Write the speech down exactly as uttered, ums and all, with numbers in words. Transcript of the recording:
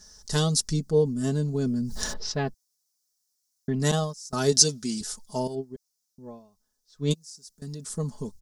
Townspeople, men and women, sat there now, sides of beef, all raw, swings suspended from hooks,